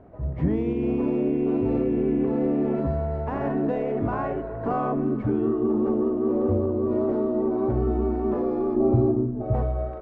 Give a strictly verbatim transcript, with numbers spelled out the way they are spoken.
Dream, and they might come true.